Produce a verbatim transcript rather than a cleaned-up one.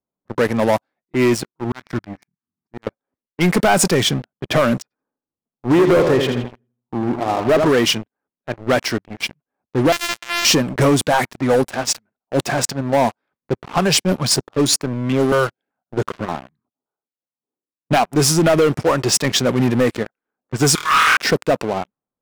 for breaking the law is retribution. You have incapacitation, deterrence, rehabilitation, uh, reparation, and retribution. The retribution goes back to the Old Testament, Old Testament law. The punishment was supposed to mirror the crime. Now, this is another important distinction that we need to make here, because this is tripped up a lot.